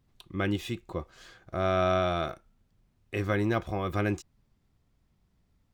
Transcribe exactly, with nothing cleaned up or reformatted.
magnifique, quoi. Euh, et Valina prend... Valentina